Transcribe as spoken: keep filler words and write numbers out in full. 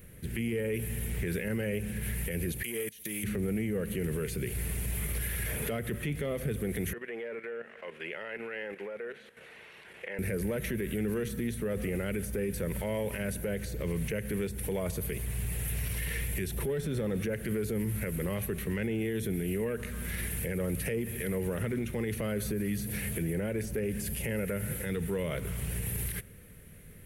his B A, his M A, and his P H D from the New York University. Doctor Peikoff has been contributing editor of the Ayn Rand Letters and has lectured at universities throughout the United States on all aspects of objectivist philosophy. His courses on objectivism have been offered for many years in New York and on tape in over one hundred twenty-five cities in the United States, Canada, and abroad.